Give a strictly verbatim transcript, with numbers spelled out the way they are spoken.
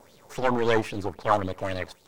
formulations of quantum mechanics